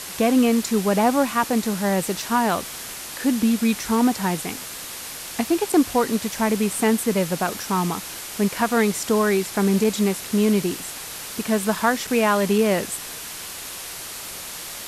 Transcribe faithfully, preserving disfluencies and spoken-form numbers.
getting into whatever happened to her as a child could be re-traumatizing. I think it's important to try to be sensitive about trauma when covering stories from Indigenous communities, because the harsh reality is,